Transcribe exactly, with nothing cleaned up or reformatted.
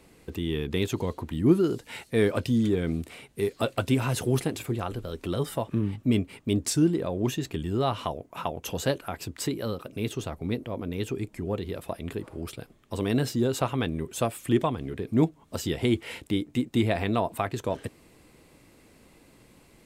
det NATO godt kunne blive udvidet, øh, og, de, øh, og, og det har altså Rusland selvfølgelig aldrig været glad for, mm. men, men tidligere russiske ledere har, har jo trods alt accepteret N A T O's argument om, at NATO ikke gjorde det her for at angribe Rusland. Og som Anna siger, så, har man jo, så flipper man jo det nu og siger, hey, det, det, det her handler faktisk om, at